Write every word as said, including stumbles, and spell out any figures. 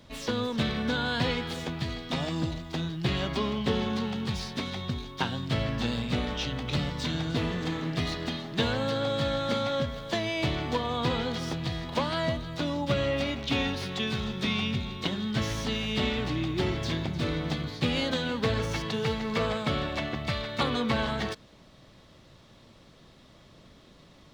Summer nights, open air balloons, and ancient cartoons. Nothing was quite the way it used to be in the serial tunes. In a restaurant on a mountain.